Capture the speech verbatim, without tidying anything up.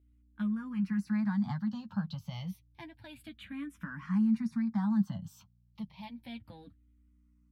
a low interest rate on everyday purchases, and a place to transfer high interest rate balances. The PenFed Gold